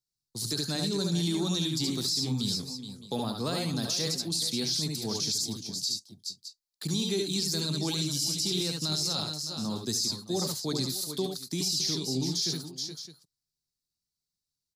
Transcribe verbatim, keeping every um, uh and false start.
вдохновила миллионы людей по всему миру, помогла им начать успешный творческий путь. Книга издана более десяти лет назад, но до сих пор входит в топ тысячу лучших